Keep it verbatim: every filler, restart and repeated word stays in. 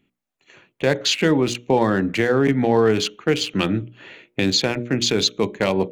Dexter was born Jerry Morris Chrisman in San Francisco, California.